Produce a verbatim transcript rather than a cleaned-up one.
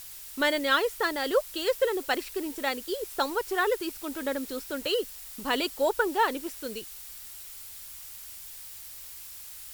మన న్యాయస్థానాలు కేసులను పరిష్కరించడానికి సంవత్సరాలు తీసుకుంటుండడం చూస్తుంటే భలే కోపంగా అనిపిస్తుంది.